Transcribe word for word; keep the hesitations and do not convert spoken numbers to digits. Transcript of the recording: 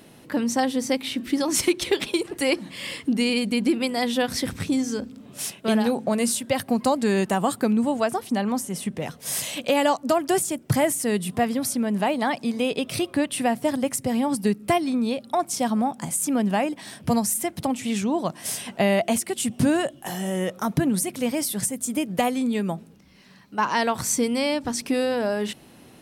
Comme ça, je sais que je suis plus en sécurité des, des déménageurs surprises. Voilà. Et nous, on est super contents de t'avoir comme nouveau voisin, finalement, c'est super. Et alors, dans le dossier de presse du pavillon Simone Weil, hein, il est écrit que tu vas faire l'expérience de t'aligner entièrement à Simone Weil pendant soixante-dix-huit jours. Euh, est-ce que tu peux euh, un peu nous éclairer sur cette idée d'alignement ? Bah, alors, c'est né parce que... Euh, je...